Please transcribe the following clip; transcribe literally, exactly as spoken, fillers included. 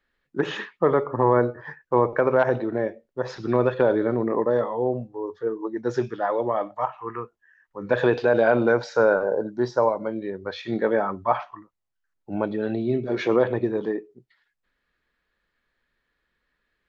بقول لك هو ال- هو كان رايح اليونان بيحسب ان هو داخل على اليونان ورايح يعوم وفي- ونازل بالعوامة على البحر وله- والداخل تلاقي العيال لابسه البسه وعمال ماشيين جري على البحر. هم اليونانيين بقى شبهنا كده ليه؟